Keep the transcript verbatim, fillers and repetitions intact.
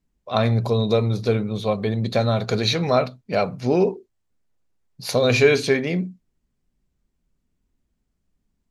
Aynı konuda muzdaribimiz var. Benim bir tane arkadaşım var. Ya bu, sana şöyle söyleyeyim.